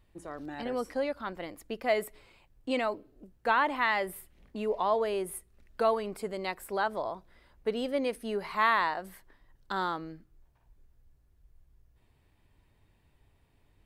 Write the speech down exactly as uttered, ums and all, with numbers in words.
And it will kill your confidence because, you know, God has you always going to the next level. But even if you have, um,